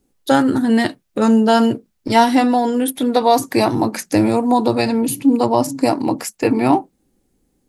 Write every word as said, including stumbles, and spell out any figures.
Ben hani önden ya hem onun üstünde baskı yapmak istemiyorum, o da benim üstümde baskı yapmak istemiyor.